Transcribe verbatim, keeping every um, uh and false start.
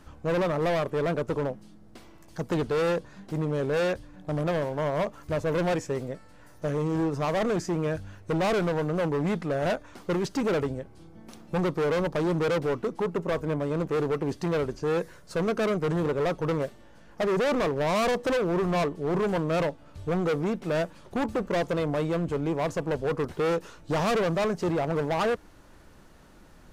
முதல்ல நல்ல வார்த்தையெல்லாம் கற்றுக்கணும். கற்றுக்கிட்டு இனிமேல் நம்ம என்ன பண்ணணும், நான் சொல்கிற மாதிரி செய்யுங்க. இது சாதாரண விஷயங்க. எல்லோரும் என்ன பண்ணுங்க, உங்கள் வீட்டில் ஒரு விசிட்டிங்கர் அடிங்க. உங்கள் பேரோ உங்கள் பையன் பேரோ போட்டு கூட்டு பிரார்த்தனை மையன்னு பேர் போட்டு விசிட்டிங்கர் அடித்து சொந்தக்காரன் தெரிஞ்சவங்களுக்கெல்லாம் கொடுங்க. அது ஏதோ ஒரு நாள், வாரத்தில் ஒரு நாள் ஒரு மணி நேரம் உங்கள் வீட்டில் கூட்டு பிரார்த்தனை மையம் சொல்லி வாட்ஸ்அப்பில் போட்டுவிட்டு யார் வந்தாலும் சரி அவங்க வாய